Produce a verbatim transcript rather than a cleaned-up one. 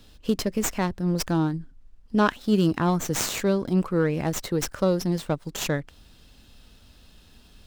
He took his cap and was gone, not heeding Alice's shrill inquiry as to his clothes and his ruffled shirt.